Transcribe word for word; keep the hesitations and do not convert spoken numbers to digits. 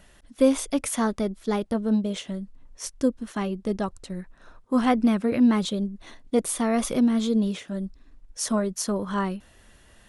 This exalted flight of ambition stupefied the doctor, who had never imagined that Sarah's imagination soared so high.